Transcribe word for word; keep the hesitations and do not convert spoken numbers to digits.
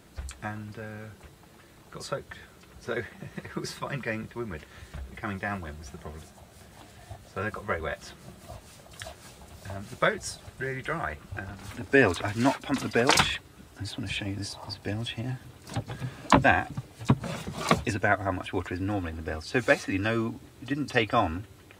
and uh, got soaked. So it was fine going to windward. Coming downwind was the problem. So they got very wet. Um, the boat's really dry. Um, the bilge, I've not pumped the bilge. I just want to show you this, this bilge here. That is about how much water is normally in the bilge. So basically no, it didn't take on